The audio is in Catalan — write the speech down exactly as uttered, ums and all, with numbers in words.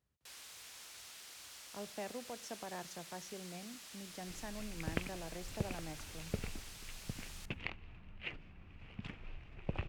El ferro pot separar-se fàcilment mitjançant un imant de la resta de la mescla.